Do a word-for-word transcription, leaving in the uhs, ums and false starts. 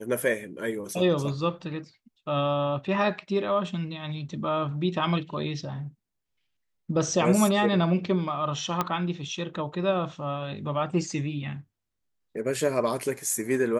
انا فاهم، ايوه صح ايوه صح. بالظبط كده. ففي حاجات كتير قوي عشان يعني تبقى في بيئة عمل كويسة يعني. بس عموما بس يعني انا ممكن ارشحك عندي في الشركة وكده، فيبقى ابعت لي السي في يعني. يا باشا هبعت لك السي في دلوقتي.